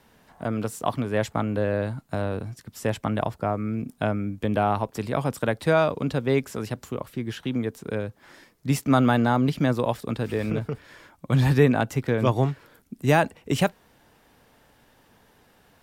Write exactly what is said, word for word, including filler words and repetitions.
Ähm, das ist auch eine sehr spannende, äh, es gibt sehr spannende Aufgaben. Ähm, bin da hauptsächlich auch als Redakteur unterwegs. Also ich habe früher auch viel geschrieben. Jetzt äh, liest man meinen Namen nicht mehr so oft unter den, unter den Artikeln. Warum? Ja, ich habe